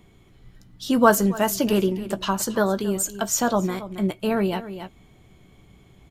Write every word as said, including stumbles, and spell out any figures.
He was investigating the possibilities of settlement in the area.